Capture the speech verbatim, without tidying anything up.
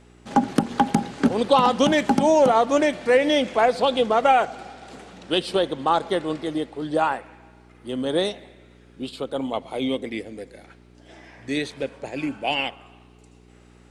उनको आधुनिक टूल, आधुनिक ट्रेनिंग, पैसों की मदद, वैश्विक मार्केट उनके लिए खुल जाए। ये मेरे विश्वकर्मा भाइयों के लिए हमने कहा। देश में पहली बार